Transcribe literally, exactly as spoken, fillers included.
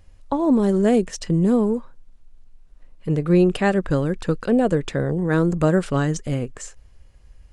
all my legs to know." And the green caterpillar took another turn round the butterfly's eggs.